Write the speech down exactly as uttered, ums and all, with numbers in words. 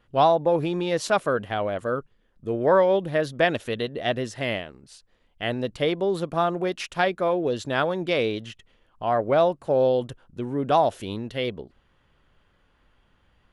While Bohemia suffered, however, the world has benefited at his hands, and the tables upon which Tycho was now engaged are well called the Rudolphine Table.